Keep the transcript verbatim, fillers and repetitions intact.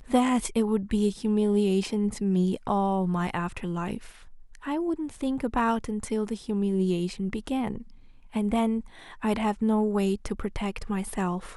that it would be a humiliation to me all my afterlife. I wouldn't think about until the humiliation began, and then I'd have no way to protect myself.